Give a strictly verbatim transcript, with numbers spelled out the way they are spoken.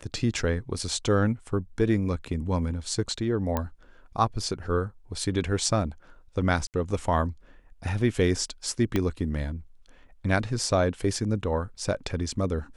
The tea tray was a stern, forbidding-looking woman of sixty or more. Opposite her was seated her son, the master of the farm, a heavy-faced, sleepy-looking man, and at his side, facing the door, sat Teddy's mother,